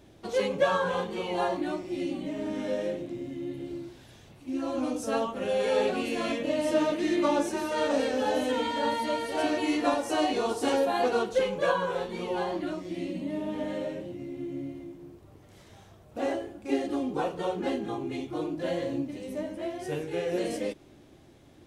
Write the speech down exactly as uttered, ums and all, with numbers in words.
Cenggangi agli occhi miei, io non saprei se viva sei, se viva sei o se vedo cenggangi agli occhi miei. Perché d'un guardo a me non mi contenti, se vedi